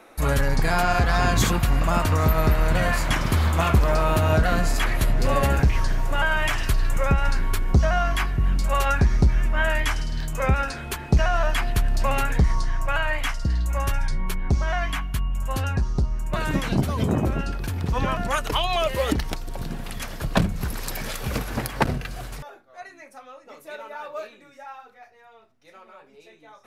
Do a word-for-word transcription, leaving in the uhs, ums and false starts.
Swear to God, I shoot for my brothers, my brothers, yeah. My brothers, for my brothers, for my, for my, for my, for my brother, oh my brother. That nigga talking about we gonna get on our knees. Y'all goddamn get on our knees.